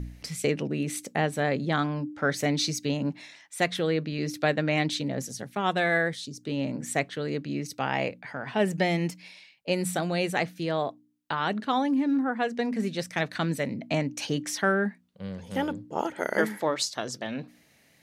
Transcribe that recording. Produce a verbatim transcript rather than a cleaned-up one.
to say the least, as a young person. She's being sexually abused by the man she knows as her father. She's being sexually abused by her husband. In some ways, I feel odd calling him her husband because he just kind of comes in and takes her. Mm-hmm. He kind of bought her. Her forced husband.